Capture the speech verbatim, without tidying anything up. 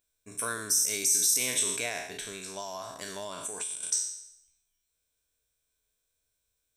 confirms a substantial gap between law and law enforcement.